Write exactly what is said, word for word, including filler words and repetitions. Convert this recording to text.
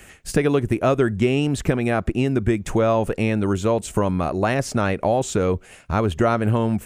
Let's take a look at the other games coming up in the Big twelve and the results from uh, last night also. I was driving home